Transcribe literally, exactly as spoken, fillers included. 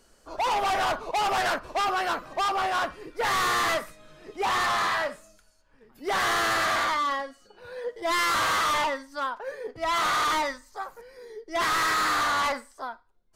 Oh my god! Oh my god! Oh my god! Oh my god! Yes! Yes! Yes! Yes! Yes! Yes!